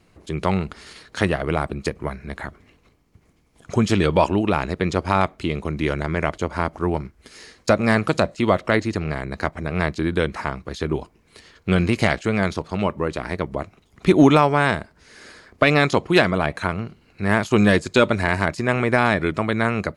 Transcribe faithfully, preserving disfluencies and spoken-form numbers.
จึงต้องขยายเวลาเป็นเจ็ดวันนะครับคุณเฉลียวบอกลูกหลานให้เป็นเจ้าภาพเพียงคนเดียวนะไม่รับเจ้าภาพร่วมจัดงานก็จัดที่วัดใกล้ที่ทำงานนะครับพนักงานจะได้เดินทางไปสะดวกเงินที่แขกช่วยงานศพทั้งหมดบริจาคให้กับวัดพี่อู๊ดเล่าว่าไปงานศพผู้ใหญ่มาหลายครั้งนะฮะส่วนใหญ่จะเจอปัญหาหาที่นั่งไม่ได้หรือต้องไปนั่งกับ